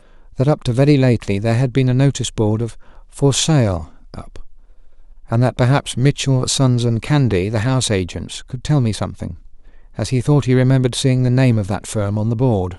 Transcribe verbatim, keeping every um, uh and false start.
that up to very lately there had been a notice board of "For Sale" up, and that perhaps Mitchell, Sons and Candy, the house agents, could tell me something, as he thought he remembered seeing the name of that firm on the board.